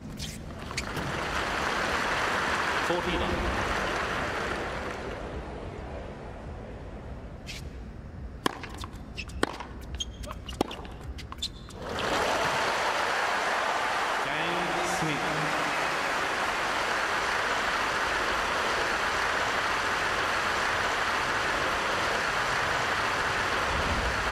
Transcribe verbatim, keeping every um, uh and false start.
forty-nine.